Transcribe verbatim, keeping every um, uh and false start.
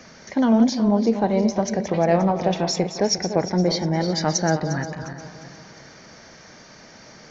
Els canelons són molt diferents dels que trobareu en altres receptes que porten beixamel o salsa de tomata.